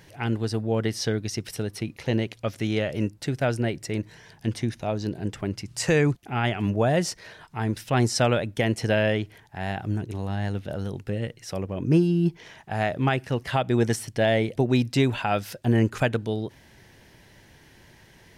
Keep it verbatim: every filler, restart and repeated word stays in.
and was awarded Surrogacy Fertility Clinic of the Year in two thousand eighteen and two thousand twenty-two. I am Wes. I'm flying solo again today. Uh, I'm not going to lie, I love it a little bit. It's all about me. Uh, Michael can't be with us today, but we do have an incredible